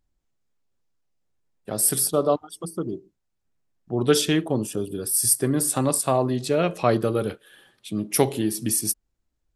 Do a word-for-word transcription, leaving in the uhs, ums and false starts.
Ya sır sırada anlaşması da değil. Burada şeyi konuşuyoruz biraz. Sistemin sana sağlayacağı faydaları. Şimdi çok iyi bir sistem.